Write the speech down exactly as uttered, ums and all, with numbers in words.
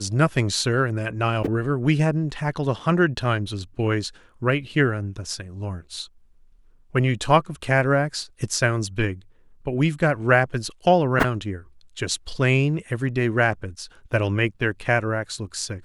There's nothing, sir, in that Nile River we hadn't tackled a hundred times as boys right here on the Saint Lawrence. When you talk of cataracts, it sounds big, but we've got rapids all around here, just plain everyday rapids that'll make their cataracts look sick.